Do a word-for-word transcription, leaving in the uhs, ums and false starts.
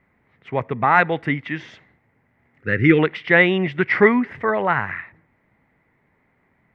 It's what the Bible teaches, that He'll exchange the truth for a lie.